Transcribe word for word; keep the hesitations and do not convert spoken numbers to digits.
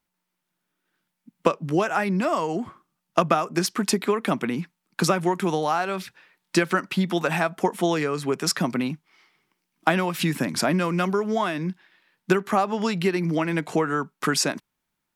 But what I know about this particular company, because I've worked with a lot of different people that have portfolios with this company, I know a few things. I know, number one, they're probably getting one and a quarter percent